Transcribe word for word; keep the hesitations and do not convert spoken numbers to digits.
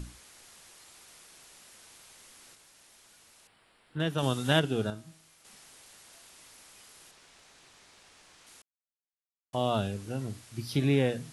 Ne zamanı, nerede öğrendin? Hayır canım. Dikiliye